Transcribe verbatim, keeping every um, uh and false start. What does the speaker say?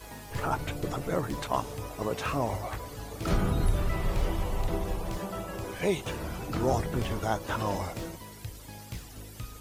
trapped at the very top of a tower. Fate brought me to that tower